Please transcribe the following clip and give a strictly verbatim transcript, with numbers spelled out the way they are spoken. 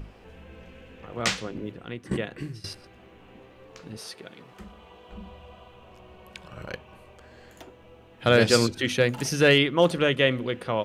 Right, what else do I need? I need to get this going. All right. Hello, yes. Gentlemen. Touche. This is a multiplayer game with co-op.